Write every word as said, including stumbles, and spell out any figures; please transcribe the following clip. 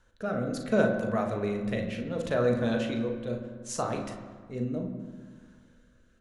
Clarence curbed the brotherly intention of telling her she looked a sight in them.